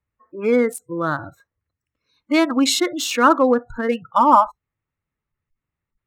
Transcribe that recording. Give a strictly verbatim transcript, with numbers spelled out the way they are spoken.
is love, then we shouldn't struggle with putting off